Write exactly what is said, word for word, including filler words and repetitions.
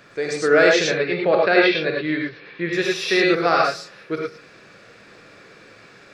the inspiration and the impartation that you've, you've just shared with us, with